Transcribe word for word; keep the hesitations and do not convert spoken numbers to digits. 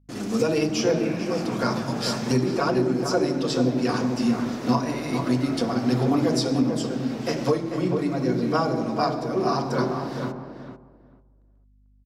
Da Lecce, l'altro capo dell'Italia, noi in Salento siamo piatti, no? e, e quindi insomma, le comunicazioni non sono... E poi qui, prima di arrivare da una parte all'altra,